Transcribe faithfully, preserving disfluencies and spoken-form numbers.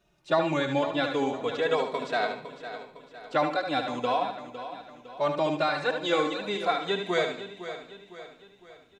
Trong mười một nhà tù của chế độ Cộng sản, trong các nhà tù đó còn tồn tại rất nhiều những vi phạm nhân quyền.